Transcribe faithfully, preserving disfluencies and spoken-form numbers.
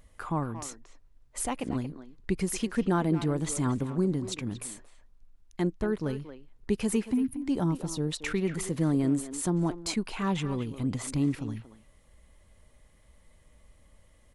cards. Secondly, because he could not endure the sound of wind instruments. And thirdly, because he found the officers treated the civilians somewhat too casually and disdainfully.